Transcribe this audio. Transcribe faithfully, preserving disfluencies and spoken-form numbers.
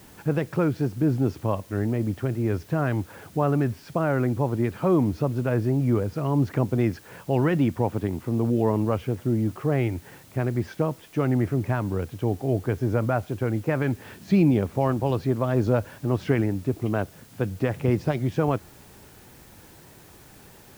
their closest business partner in maybe twenty years' time, while amid spiraling poverty at home, subsidizing U S arms companies already profiting from the war on Russia through Ukraine. Can it be stopped? Joining me from Canberra to talk AUKUS is Ambassador Tony Kevin, Senior Foreign Policy Advisor and Australian diplomat for decades. Thank you so much.